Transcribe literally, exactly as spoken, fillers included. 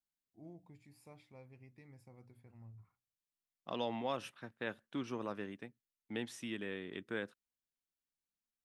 ou que tu saches la vérité, mais ça va te faire mal? Alors moi, je préfère toujours la vérité, même si elle est, elle peut être